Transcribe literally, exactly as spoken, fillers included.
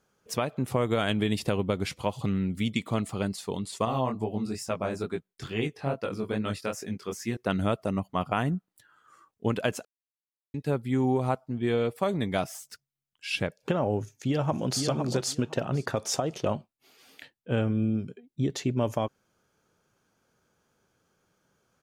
zweiten Folge ein wenig darüber gesprochen, wie die Konferenz für uns war und worum sich dabei so gedreht hat. Also wenn euch das interessiert, dann hört da noch mal rein. Und als Interview hatten wir folgenden Gast, Shep. Genau, wir haben uns wir zusammengesetzt haben uns mit der Annika Zeitler. Ähm, ihr Thema war